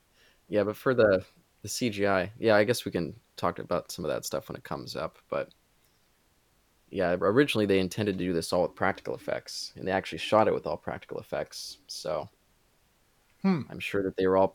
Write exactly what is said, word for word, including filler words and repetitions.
Yeah, but for the the C G I, yeah, I guess we can talk about some of that stuff when it comes up. But yeah, originally they intended to do this all with practical effects, and they actually shot it with all practical effects. So Hmm. I'm sure that they were all